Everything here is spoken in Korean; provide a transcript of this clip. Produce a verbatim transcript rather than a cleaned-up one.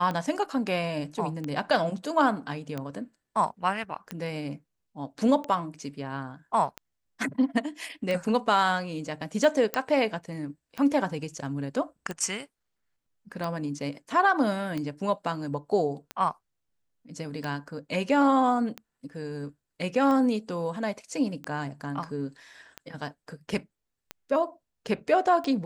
아, 나 생각한 게 좀 어, 있는데 약간 엉뚱한 아이디어거든? 어, 말해봐. 근데 어, 붕어빵 집이야. 어, 근데 붕어빵이 이제 약간 디저트 카페 같은 형태가 되겠지, 아무래도? 그치? 그러면 이제 사람은 이제 붕어빵을 먹고 어, 이제 우리가 그 애견 그 애견이 또 하나의 특징이니까 약간 어, 그 약간 그 갯뼈 갯뼈다귀